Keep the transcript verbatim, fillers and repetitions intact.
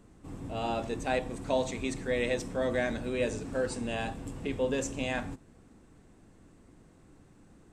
uh, the type of culture he's created, his program, and who he is as a person, that people of this camp